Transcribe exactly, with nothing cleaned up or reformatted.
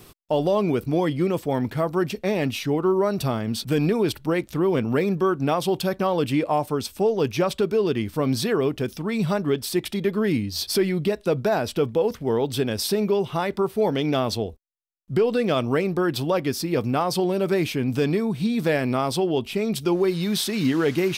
Along with more uniform coverage and shorter run times, the newest breakthrough in Rainbird nozzle technology offers full adjustability from zero to three hundred sixty degrees, so you get the best of both worlds in a single high-performing nozzle. Building on Rainbird's legacy of nozzle innovation, the new HEVAN nozzle will change the way you see irrigation.